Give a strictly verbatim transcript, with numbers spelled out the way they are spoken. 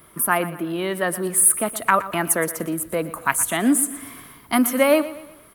Inside these as we sketch out answers to these big questions. And today,